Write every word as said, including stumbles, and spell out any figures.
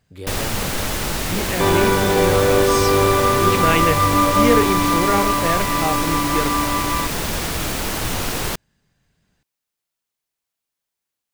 Gerne. Wir erleben das. Ich meine, hier im Vorarlberg haben wir